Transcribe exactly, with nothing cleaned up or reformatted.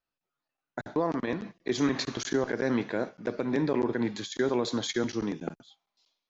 Actualment és una institució acadèmica dependent de l'Organització de les Nacions Unides.